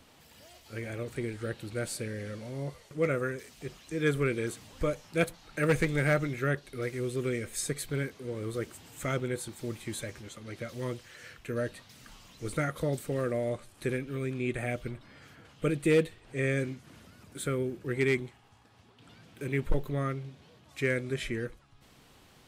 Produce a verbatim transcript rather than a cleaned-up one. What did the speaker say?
Like, I don't think a direct was necessary at all. Whatever, it, it is what it is. But that's everything that happened in direct. Like, it was literally a six minute, well, it was like five minutes and forty-two seconds or something like that long. Direct was not called for at all. Didn't really need to happen. But it did, and so we're getting a new Pokemon gen this year.